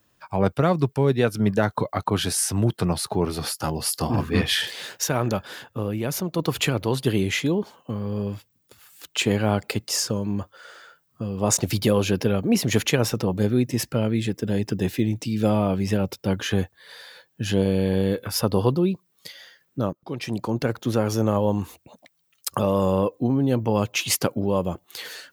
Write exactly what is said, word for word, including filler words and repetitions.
Ale pravdu povediac mi dáko akože smutno skôr zostalo z toho, mm-hmm. vieš. Sranda. Ja som toto včera dosť riešil. Včera, keď som vlastne videl, že teda, myslím, že včera sa to objavili tie správy, že teda je to definitíva a vyzerá to tak, že, že sa dohodli na ukončení kontraktu s Arsenálom. Uh, u mňa bola čistá úlava.